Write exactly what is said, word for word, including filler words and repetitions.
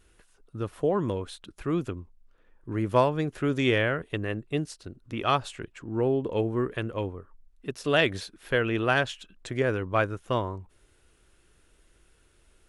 the foremost through them. Revolving through the air in an instant, the ostrich rolled over and over, its legs fairly lashed together by the thong.